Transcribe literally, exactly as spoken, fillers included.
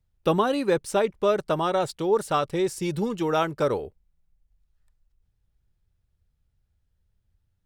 તમારી વેબસાઇટ પર તમારા સ્ટોર સાથે સીધું જોડાણ કરો.